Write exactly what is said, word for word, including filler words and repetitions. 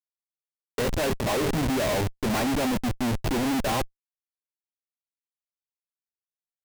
Deshalb brauchen wir auch gemeinsame Definitionen dafür,